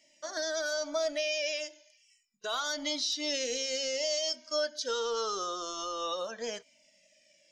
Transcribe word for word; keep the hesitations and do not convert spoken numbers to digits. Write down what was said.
मने दानिश को छोड़